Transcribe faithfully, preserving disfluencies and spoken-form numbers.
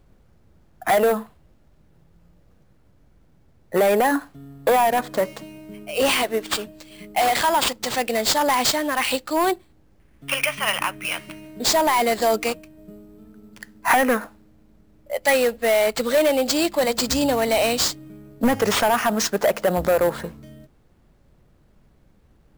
الو ليلى، ايه عرفتك؟ ايه حبيبتي، آه خلاص اتفقنا ان شاء الله عشانه راح يكون في القصر الابيض ان شاء الله على ذوقك. حلو. طيب آه تبغينا نجيك ولا تجينا ولا ايش؟ ما ادري صراحة، مش متأكدة من ظروفي.